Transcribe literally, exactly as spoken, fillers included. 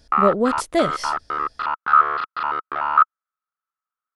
But what's this?